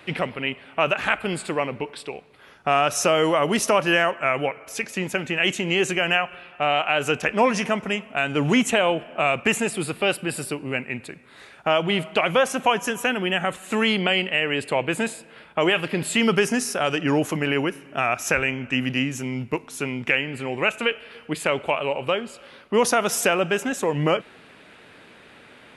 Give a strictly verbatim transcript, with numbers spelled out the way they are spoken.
company uh, that happens to run a bookstore. Uh, so uh, we started out, uh, what, sixteen, seventeen, eighteen years ago now, uh, as a technology company, and the retail uh, business was the first business that we went into. Uh, we've diversified since then, and we now have three main areas to our business. Uh, we have the consumer business uh, that you're all familiar with, uh, selling D V Ds and books and games and all the rest of it. We sell quite a lot of those. We also have a seller business, or a merch